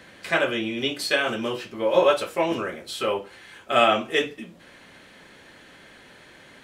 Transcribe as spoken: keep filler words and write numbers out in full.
kind of a unique sound, and most people go, oh, that's a phone ringing. So um, it